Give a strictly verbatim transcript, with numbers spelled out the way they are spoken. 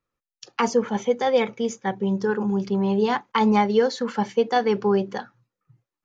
A su faceta de artista pintor multimedia añadió su faceta de poeta.